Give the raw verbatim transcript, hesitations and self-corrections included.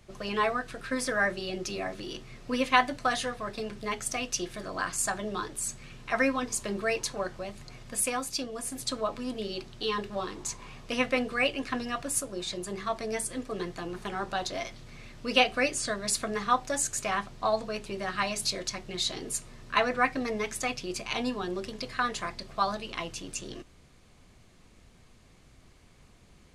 And I work for Cruiser R V and D R V. We have had the pleasure of working with Next I T for the last seven months. Everyone has been great to work with. The sales team listens to what we need and want. They have been great in coming up with solutions and helping us implement them within our budget. We get great service from the help desk staff all the way through the highest tier technicians. I would recommend Next I T to anyone looking to contract a quality I T team.